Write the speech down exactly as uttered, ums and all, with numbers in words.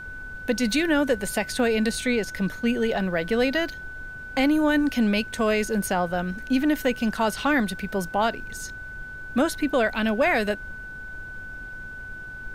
But did you know that the sex toy industry is completely unregulated? Anyone can make toys and sell them, even if they can cause harm to people's bodies. Most people are unaware that